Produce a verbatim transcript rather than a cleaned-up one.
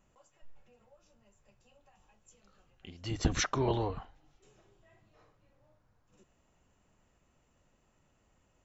идите в школу!